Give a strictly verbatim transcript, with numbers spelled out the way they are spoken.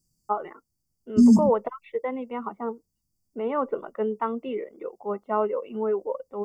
漂亮。嗯，不过嗯我当时在那边好像没有怎么跟当地人有过交流，因为我都